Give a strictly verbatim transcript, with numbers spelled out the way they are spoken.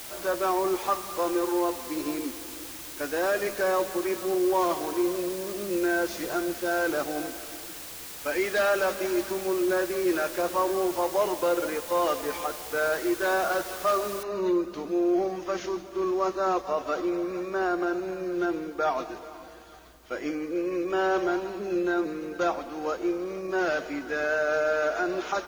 اتبعوا الحق من ربهم كذلك يضرب الله للناس أمثالهم فإذا لقيتم الذين كفروا فضرب الرقاب حتى إذا أثخنتموهم فشدوا الوثاق فإما منا بعد فإما منا بعد وإما فداء حتى